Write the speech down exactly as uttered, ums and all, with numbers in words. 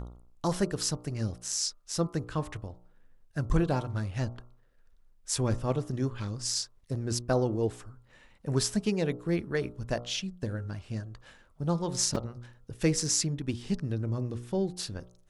I'll think of something else, something comfortable, and put it out of my head. So I thought of the new house and Miss Bella Wilfer, and was thinking at a great rate with that sheet there in my hand, when all of a sudden the faces seemed to be hidden in among the folds of it,